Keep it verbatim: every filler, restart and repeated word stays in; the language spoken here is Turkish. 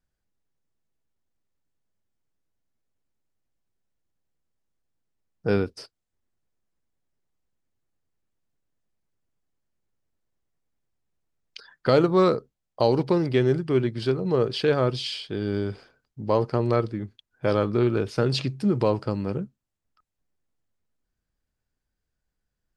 Evet. Galiba Avrupa'nın geneli böyle güzel ama şey hariç e, Balkanlar diyeyim. Herhalde öyle. Sen hiç gittin mi Balkanlara?